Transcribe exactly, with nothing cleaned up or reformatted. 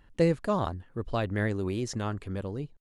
"They have gone," replied Mary Louise noncommittally.